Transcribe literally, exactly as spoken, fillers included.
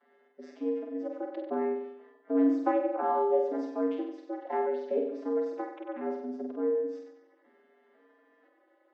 Escape from his afflicted wife, who in spite of all his misfortunes would ever speak with some respect of her husband's importance.